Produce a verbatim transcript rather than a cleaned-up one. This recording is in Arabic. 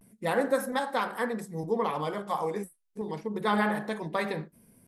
يعني انت سمعت عن انمي اسمه هجوم العمالقه او الاسم المشهور بتاعه يعني اتاك اون تايتن؟